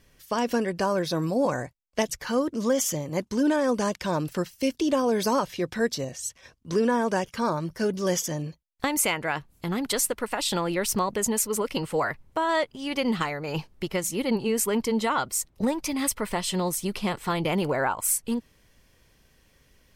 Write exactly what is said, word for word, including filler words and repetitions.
five hundred dollars or more. That's code LISTEN at Blue Nile dot com for fifty dollars off your purchase. Blue Nile dot com, code LISTEN. I'm Sandra, and I'm just the professional your small business was looking for. But you didn't hire me because you didn't use LinkedIn Jobs. LinkedIn has professionals you can't find anywhere else. In-